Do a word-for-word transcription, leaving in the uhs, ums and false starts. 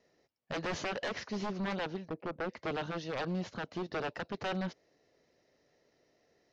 Elle dessert exclusivement la ville de Québec de la région administrative de la Capitale-Nationale.